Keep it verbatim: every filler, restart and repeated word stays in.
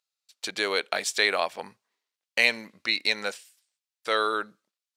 to do it. I stayed off them and be in the third